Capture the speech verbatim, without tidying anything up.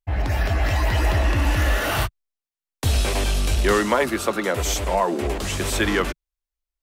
It reminds me of something out of Star Wars. The city of